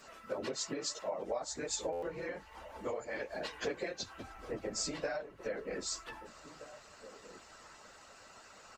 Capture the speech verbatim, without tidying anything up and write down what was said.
the wish list or watch list over here. Go ahead and click it. You can see that there is